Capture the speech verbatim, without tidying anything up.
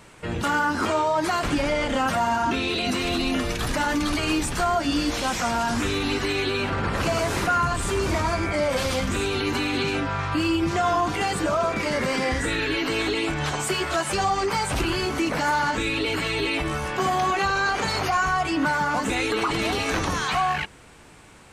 Bajo la tierra va Billy Dilly, tan listo y capaz. Billy Dilly, qué fascinante es Billy Dilly, y no crees lo que ves. Billy Dilly, situaciones críticas. Billy Dilly, por arreglar y más. Okay. Billy Dilly.